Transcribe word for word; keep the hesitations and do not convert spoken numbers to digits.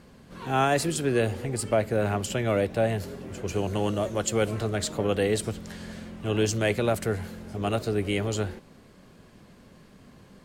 Uh, it seems to be the, I think it's the back of the hamstring or right eye, and I suppose we won't know not much about it until the next couple of days, but you know, losing Michael after a minute of the game was a